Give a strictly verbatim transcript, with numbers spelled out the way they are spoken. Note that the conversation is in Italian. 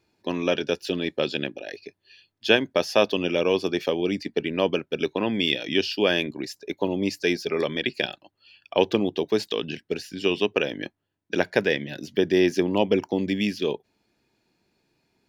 con la redazione di Pagine Ebraiche. Già in passato nella rosa dei favoriti per il Nobel per l'economia, Joshua Engrist, economista israelo-americano, ha ottenuto quest'oggi il prestigioso premio dell'Accademia svedese, un Nobel condiviso